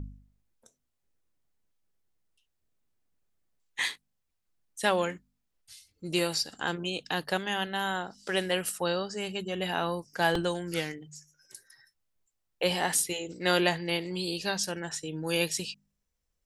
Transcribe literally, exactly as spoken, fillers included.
Sabor. Dios, a mí acá me van a prender fuego si es que yo les hago caldo un viernes. Es así, no, las nen, mis hijas son así, muy exigentes.